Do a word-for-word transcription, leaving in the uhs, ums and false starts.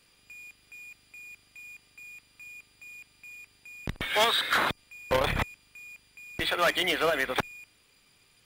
Москва. пятьдесят два, Денис, за нами тут.